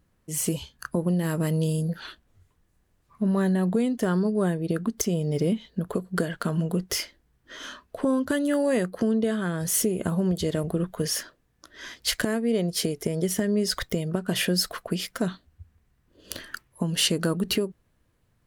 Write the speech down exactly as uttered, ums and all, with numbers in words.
Amaizi ogu naaba ninywa. Omwana gw'entaama ogwabaire gutiinire nikwo kugarukamu guti. Kwonka nyowe kundi ahansi ahu omugyera gurikuza kikabaire nikyetegyesa amaizi kutemba akashozi kukuhika? Omushega gutyo